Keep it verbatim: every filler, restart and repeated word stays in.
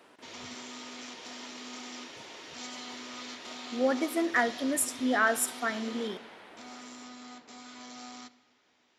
What is an alchemist? He asked finally.